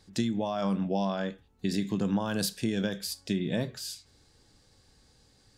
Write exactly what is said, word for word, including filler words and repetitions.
dy on y is equal to minus p of x dx.